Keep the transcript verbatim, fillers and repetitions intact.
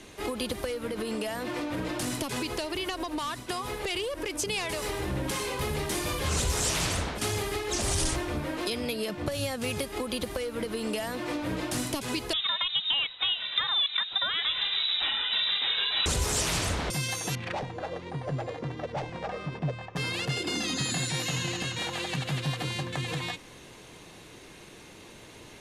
கூட்டிட்டு போய் விடுவீங்க? தப்பி தவறி நம்ம மாட்டோம், பெரிய பிரச்சனையாடும். என்ன எப்ப என் வீட்டுக்கு கூட்டிட்டு போய் விடுவீங்க? தப்பி